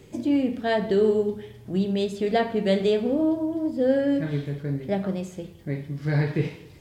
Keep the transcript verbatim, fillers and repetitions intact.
Du Prado, oui messieurs, la plus belle des roses. Ah oui, la connais. La connaissez. Oui, vous pouvez arrêter.